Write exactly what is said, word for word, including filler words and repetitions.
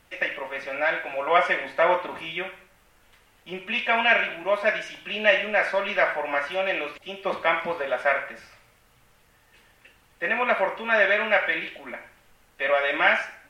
y profesional, como lo hace Gustavo Trujillo, implica una rigurosa disciplina y una sólida formación en los distintos campos de las artes. Tenemos la fortuna de ver una película, pero además